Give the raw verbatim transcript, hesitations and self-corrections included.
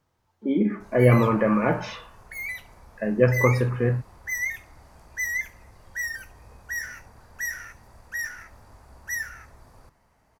If I am on the match, I just concentrate.